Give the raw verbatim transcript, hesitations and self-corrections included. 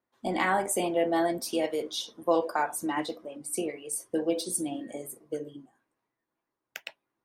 In Alexander Melentievich Volkov's Magic Lamp series, the witch's name is Velina.